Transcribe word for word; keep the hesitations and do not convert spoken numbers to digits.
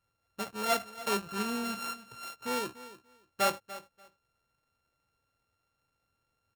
It led to a green street that